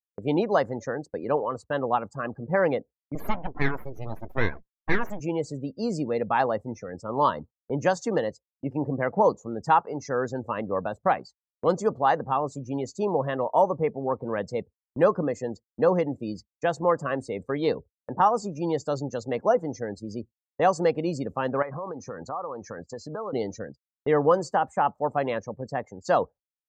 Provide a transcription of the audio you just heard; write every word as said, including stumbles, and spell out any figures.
If you need life insurance, but you don't want to spend a lot of time comparing it, you should get Policy Genius for free. Policy Genius is the easy way to buy life insurance online. In just two minutes, you can compare quotes from the top insurers and find your best price. Once you apply, the Policy Genius team will handle all the paperwork and red tape. No commissions, no hidden fees, just more time saved for you. And Policy Genius doesn't just make life insurance easy, they also make it easy to find the right home insurance, auto insurance, disability insurance. They are one-stop shop for financial protection. So,